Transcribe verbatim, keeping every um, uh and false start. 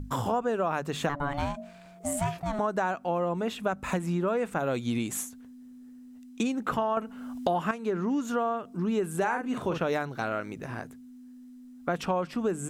خواب راحت شبانه ذهن ما در آرامش و پذیرای فراگیری است. این کار آهنگ روز را روی ضربی خوشایند قرار می دهد و چارچوب